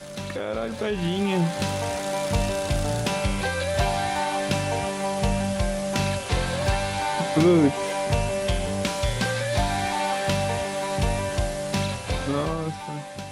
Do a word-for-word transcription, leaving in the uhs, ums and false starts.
Caralho, tadinha. Putz. Nossa.